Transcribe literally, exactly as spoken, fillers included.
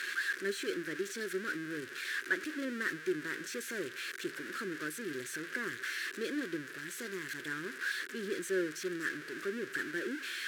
Nói chuyện và đi chơi với mọi người, bạn thích lên mạng tìm bạn chia sẻ thì cũng không có gì là xấu cả, miễn là đừng quá sa đà vào đó, vì hiện giờ trên mạng cũng có nhiều cạm bẫy.